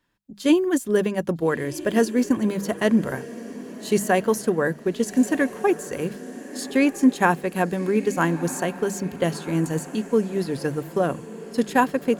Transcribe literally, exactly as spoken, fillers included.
Jane was living at the Borders but has recently moved to Edinburgh. She cycles to work, which is considered quite safe. Streets and traffic have been redesigned with cyclists and pedestrians as equal users of the flow, so traffic fatalities